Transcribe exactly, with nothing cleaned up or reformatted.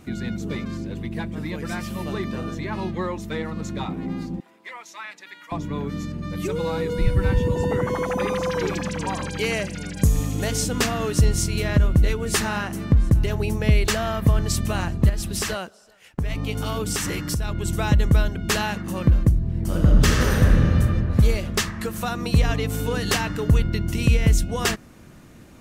is in space as we capture the international flavor of the Seattle World's Fair in the skies. Here are scientific crossroads that symbolize the international spirit of space and tomorrow. Yeah, met some hoes in Seattle, they was hot. Then we made love on the spot, that's what's up. Back in oh six, I was riding around the block. Hold up, hold up. Yeah, could find me out in Foot Locker with the D S one.